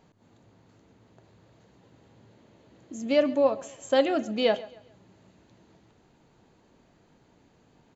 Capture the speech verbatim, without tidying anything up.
sberbox салют сбер